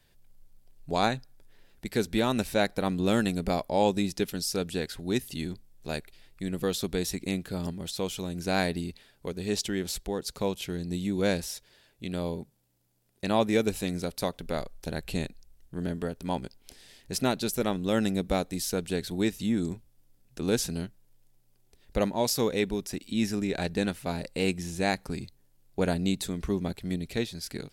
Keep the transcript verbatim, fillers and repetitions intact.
Why? Because beyond the fact that I'm learning about all these different subjects with you, like universal basic income or social anxiety or the history of sports culture in the U S, you know, and all the other things I've talked about that I can't remember at the moment. It's not just that I'm learning about these subjects with you, the listener, but I'm also able to easily identify exactly what I need to improve my communication skills.